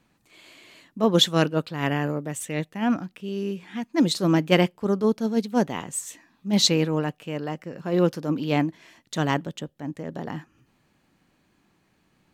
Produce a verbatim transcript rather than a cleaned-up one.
Babos Varga Kláráról beszéltem, aki, hát nem is tudom, már gyerekkorod óta vagy vadász? Mesélj róla, kérlek, ha jól tudom, ilyen családba csöppentél bele.